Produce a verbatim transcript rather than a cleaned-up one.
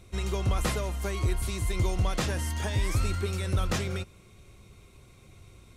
On myself, hated, seizing on my chest pain, sleeping and I'm dreaming.